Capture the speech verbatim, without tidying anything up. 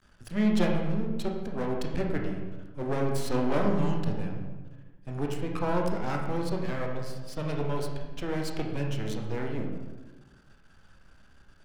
The three gentlemen took the road to Picardy, a road so well known to them, and which recalled to Athos and Aramis some of the most picturesque adventures of their youth.